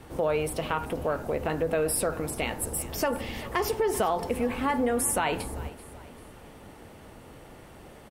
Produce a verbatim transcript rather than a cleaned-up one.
employees to have to work with under those circumstances. So as a result, if you had no site,